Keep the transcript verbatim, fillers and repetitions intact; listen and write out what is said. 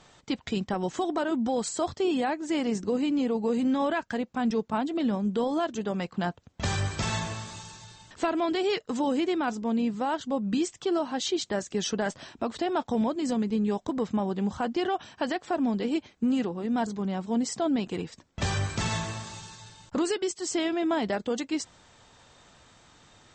طبق این توافق برای بازساخت یک زیرایستگاه نیروگاه نارا قریب پنجاه و پنج میلیون دلار جدا میکند. فرمانده واحد مرزبانی وحش با بیست کیلو حشیش دستگیر شده است. با گفته مقامات نظام الدین یعقوبوف مواد مخدر را از یک فرمانده نیروهای مرزبانی افغانستان می گرفت. روز بیست و سوم می در تاجیکستان